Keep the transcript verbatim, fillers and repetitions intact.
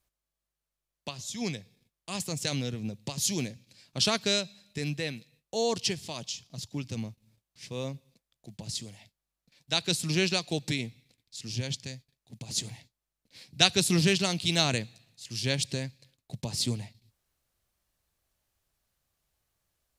Pasiune. Asta înseamnă râvnă, pasiune. Așa că te îndemn, orice faci, ascultă-mă, fă cu pasiune. Dacă slujești la copii, slujește cu pasiune. Dacă slujești la închinare, slujește cu pasiune.